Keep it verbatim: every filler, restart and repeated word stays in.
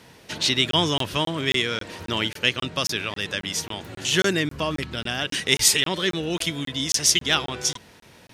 J'ai des grands-enfants, mais euh, non, ils ne fréquentent pas ce genre d'établissement. Je n'aime pas McDonald's, et c'est André Moreau qui vous le dit, ça c'est garanti.